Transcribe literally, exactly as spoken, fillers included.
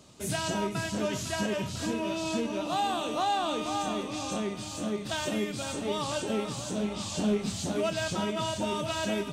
سلام انگشتر کور آی آی قریب مادر گل منو باورید